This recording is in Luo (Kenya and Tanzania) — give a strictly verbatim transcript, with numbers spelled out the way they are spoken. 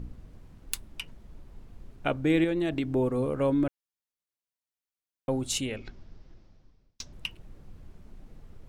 Abiriyo nyadiboro romre gi auchiel.